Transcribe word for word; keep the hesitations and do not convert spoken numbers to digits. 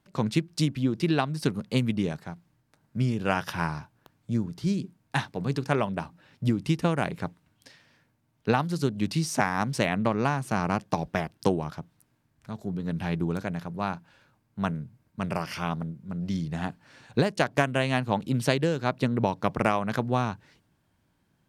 ของชิป จี พี ยู ที่ล้ำที่สุดของ Nvidia ครับมีราคาอยู่ที่อ่ะผมให้ทุกท่านลองเดาอยู่ที่เท่าไหร่ครับล้ำสุดๆอยู่ที่ สามแสน ดอลลาร์สหรัฐต่อแปดตัวครับก็คูณเป็นเงินไทยดูแล้วกันนะครับว่ามันมันราคามันมันดีนะฮะและจากการรายงานของ Insider ครับยังบอกกับเรานะครับว่า